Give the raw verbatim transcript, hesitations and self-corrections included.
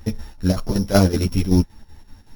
las cuentas del instituto.